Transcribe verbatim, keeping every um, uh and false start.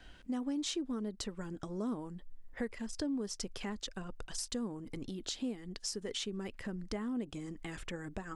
Now when she wanted to run alone, her custom was to catch up a stone in each hand so that she might come down again after a bound.